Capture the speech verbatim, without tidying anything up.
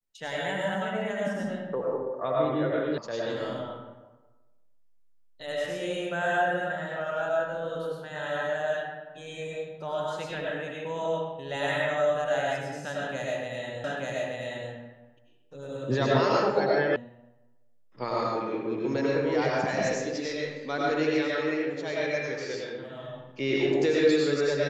China था मेरे ख्याल से। तो अभी अभी चाइनीज है। हाँ। ऐसे ही एक बार मैं पढ़ रहा था तो उसमें आया था कि कौन सी कंट्री को land of the rising sun कहते हैं। तो जापान को जापान को कहते हैं। कहते हाँ हाँ, हैं। बिल्कुल हाँ बिल्कुल, मेरे बिल्कुल, को मेरे भी को भी याद था याद था ऐसे ऐसे पिछले पिछले बार बार मेरे मेरे एग्जाम एग्जाम में में भी पूछा पूछा गया गया था था क्वेश्चन क्वेश्चन कि कि उगते उगते हुए हुए सूरज सूरज का का